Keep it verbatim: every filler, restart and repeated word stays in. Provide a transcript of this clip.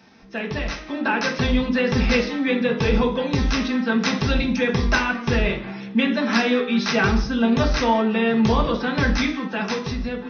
在这供大家承用，这是核心原则。最后供应属性，政府指令绝不打折。免征还有一项是恁个说的，摩托三轮基础在后汽车不。